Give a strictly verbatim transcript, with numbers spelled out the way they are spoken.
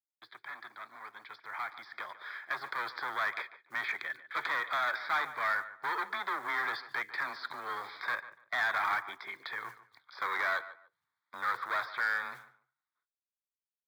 dependent on more than just their hockey skill, as opposed to, like, Michigan. Okay, uh, sidebar. What would be the weirdest Big Ten school to add a hockey team to? So we got Northwestern,